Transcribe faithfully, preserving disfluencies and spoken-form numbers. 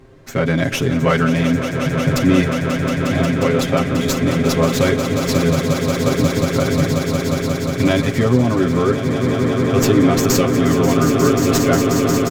If I didn't actually invite her name to me, and Boyos Pepper just the name of this website. And then if you ever want to revert, let's say you messed this up and you ever want to revert this back.